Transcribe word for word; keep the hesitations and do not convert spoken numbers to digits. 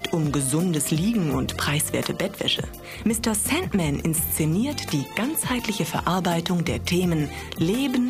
um gesundes Liegen und preiswerte Bettwäsche. Mister Sandman inszeniert die ganzheitliche Verarbeitung der Themen Leben,